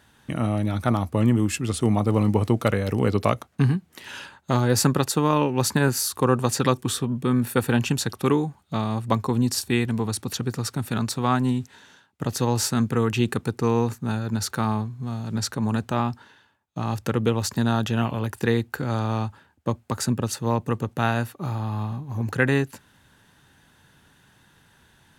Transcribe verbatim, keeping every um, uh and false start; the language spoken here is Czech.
nějaká náplň, vy už za sebou máte velmi bohatou kariéru, je to tak? Mm-hmm. Já jsem pracoval vlastně skoro dvacet let působím ve finančním sektoru, v bankovnictví nebo ve spotřebitelském financování. Pracoval jsem pro G E Capital, dneska, dneska Moneta, a v té době vlastně na General Electric, a pak, pak jsem pracoval pro P P F a Home Credit.